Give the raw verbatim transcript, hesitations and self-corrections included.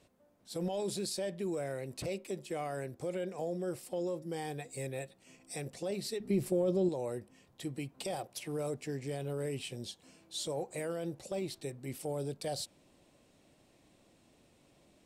So Moses said to Aaron, "Take a jar and put an omer full of manna in it and place it before the Lord to be kept throughout your generations." So Aaron placed it before the testimony.